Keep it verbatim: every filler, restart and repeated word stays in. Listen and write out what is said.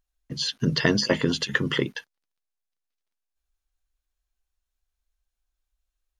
minutes and ten seconds to complete.